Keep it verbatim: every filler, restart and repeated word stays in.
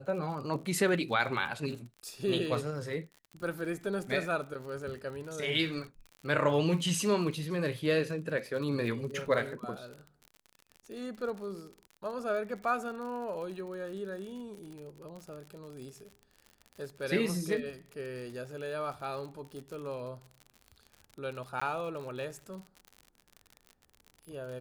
no, no quise averiguar más ni, sí. ni cosas así. Preferiste no estresarte, me, pues, el camino de... Sí, me, me robó muchísima, muchísima energía esa interacción y me dio mucho coraje, pues. Sí, pero pues, vamos a ver qué pasa, ¿no? Hoy yo voy a ir ahí y vamos a ver qué nos dice. Esperemos sí, sí, que, sí. que ya se le haya bajado un poquito lo, lo enojado, lo molesto. Y a ver